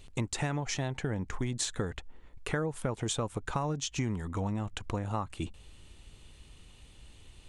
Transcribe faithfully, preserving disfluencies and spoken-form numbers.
In tam-o'-shanter and tweed skirt, Carol felt herself a college junior going out to play hockey.